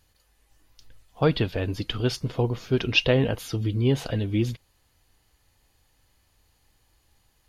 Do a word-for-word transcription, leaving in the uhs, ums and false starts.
Heute werden sie Touristen vorgeführt und stellen als Souvenirs eine wesentliche